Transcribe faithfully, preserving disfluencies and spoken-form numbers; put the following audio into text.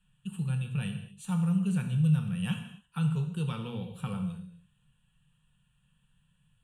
खुगानिफ्राय सामब्राम गोजानि मोनामनाया आंखौ गोबाल' खालामो।